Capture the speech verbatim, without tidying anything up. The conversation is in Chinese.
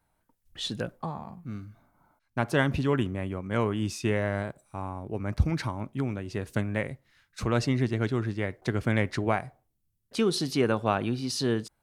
是的。哦，嗯，那自然啤酒里面有没有一些啊、呃、我们通常用的一些分类？除了新世界和旧世界这个分类之外，旧世界的话，尤其是